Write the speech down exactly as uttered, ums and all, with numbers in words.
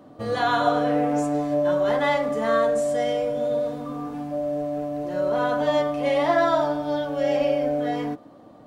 Flowers, and when I'm dancing, no other care will wave my